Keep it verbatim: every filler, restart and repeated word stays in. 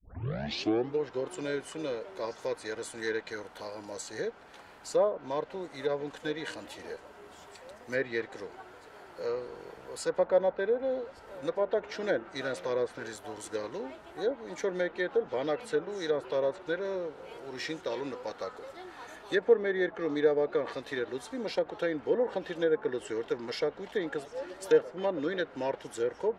Ամբողջ գործունեությունը կապված երեսուներեքերորդ թաղամասի հետ, սա մարդու իրավունքների խնդիր է մեր երկրում։ Սեփականատերերը նպատակ չունեն իրենց տարածքներից դուրս գալու եւ ինչ որ մեկի հետ էլ բանակցելու իրենց տարածքները ուրիշին տալու նպատակով։ Երբ որ մեր երկրում իրավական խնդիրը լուծվի, մշակութային բոլոր խնդիրները կլուծվի, որտեղ մշակույթը ինքը ստեղծվում է նույն այդ մարդու ձեռքով,